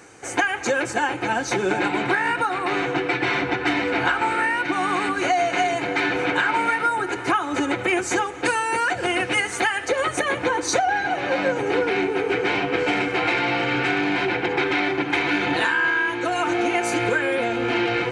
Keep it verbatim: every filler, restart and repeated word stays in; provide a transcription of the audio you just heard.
It's not just like I should. I'm a rebel. I'm a rebel, yeah. I'm a rebel with the cause, and it feels so good. If it's not just like I should. I go against the grain.